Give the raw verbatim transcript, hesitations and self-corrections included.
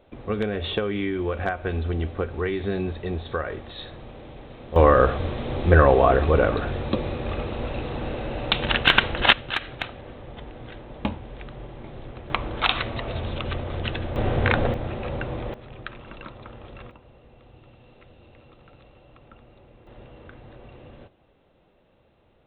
We're going to show you what happens when you put raisins in Sprites or mineral water, whatever.